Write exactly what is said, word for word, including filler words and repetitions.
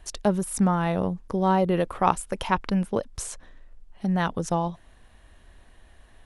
of a smile glided across the captain's lips, and that was all.